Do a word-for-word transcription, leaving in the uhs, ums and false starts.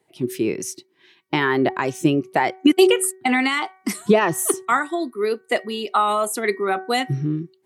confused. And I think that... You think it's internet? Yes. Our whole group that we all sort of grew up with, mm-hmm.